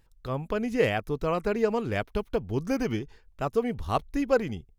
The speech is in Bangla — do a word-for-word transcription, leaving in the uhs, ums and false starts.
কোম্পানি যে এত তাড়াতাড়ি আমার ল্যাপটপটা বদলে দেবে তা তো আমি ভাবতেই পারিনি!